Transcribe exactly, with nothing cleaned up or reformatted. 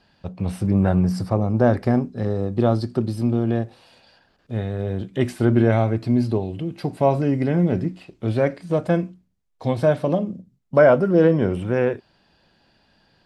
atması bilmem nesi falan derken e, birazcık da bizim böyle e, ekstra bir rehavetimiz de oldu. Çok fazla ilgilenemedik. Özellikle zaten konser falan bayağıdır veremiyoruz ve